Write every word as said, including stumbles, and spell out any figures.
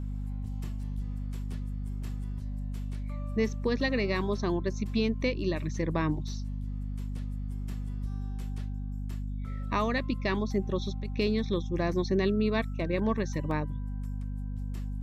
Después la agregamos a un recipiente y la reservamos. Ahora picamos en trozos pequeños los duraznos en almíbar que habíamos reservado.